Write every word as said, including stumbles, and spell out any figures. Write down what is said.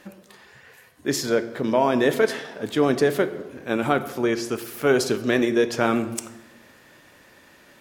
This is a combined effort, a joint effort, and hopefully it's the first of many that um,